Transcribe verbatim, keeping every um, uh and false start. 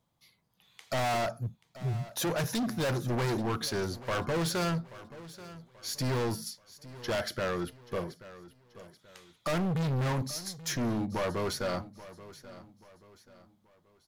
Uh, so I think that the way it works is Barbossa steals Jack Sparrow's boat. Unbeknownst to Barbossa,